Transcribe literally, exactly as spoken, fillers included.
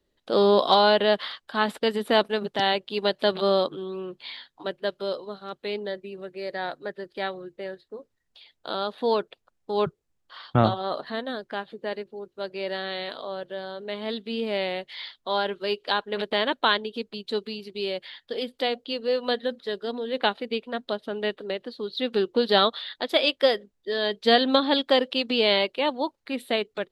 तो और खासकर जैसे आपने बताया कि मतलब अम, मतलब वहां पे नदी वगैरह, मतलब क्या बोलते हैं उसको, अ, फोर्ट फोर्ट हाँ। अ, है ना, काफी सारे फोर्ट वगैरह हैं और अ, महल भी है। और वो एक आपने बताया ना पानी के बीचों बीच भी है। तो इस टाइप की वे मतलब जगह मुझे काफी देखना पसंद है, तो मैं तो सोच रही हूँ बिल्कुल जाऊं। अच्छा, एक अ, जल महल करके भी है क्या, वो किस साइड